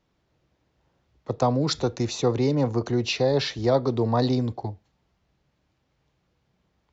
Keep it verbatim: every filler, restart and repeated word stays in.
потому что ты все время выключаешь ягоду малинку